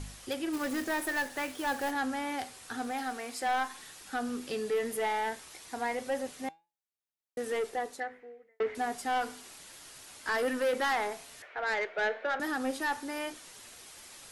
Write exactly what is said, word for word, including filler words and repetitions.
लेकिन मुझे तो ऐसा लगता है कि अगर हमें हमें हमेशा, हम इंडियंस हैं, हमारे पास इतने इतना अच्छा फूड है, इतना अच्छा आयुर्वेदा है हमारे पास, तो हमें हमेशा अपने